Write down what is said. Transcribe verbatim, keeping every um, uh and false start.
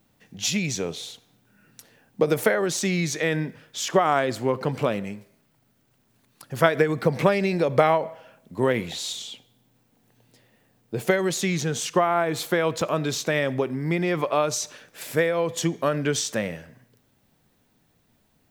Jesus. But the Pharisees and scribes were complaining. In fact, they were complaining about grace. The Pharisees and scribes failed to understand what many of us fail to understand.